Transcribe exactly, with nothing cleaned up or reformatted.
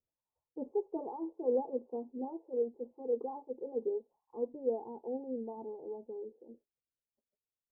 The system also lent itself naturally to photographic images, albeit at only moderate resolution.